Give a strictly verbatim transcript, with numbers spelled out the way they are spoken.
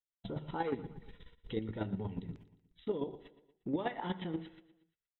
a five chemical bond. So why atoms